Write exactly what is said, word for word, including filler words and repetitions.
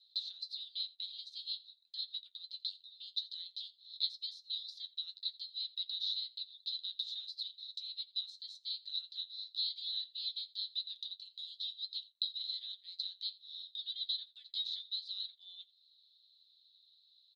शास्त्रियों ने पहले से ही दर में कटौती की उम्मीद जताई थी। एसबीएस न्यूज से बात करते हुए बेटा शेयर के मुख्य अर्थशास्त्री डेविड बासनेस ने कहा था कि यदि आरबीआई ने दर में कटौती नहीं की होती तो वे हैरान रह जाते। उन्होंने नरम पड़ते श्रम बाजार और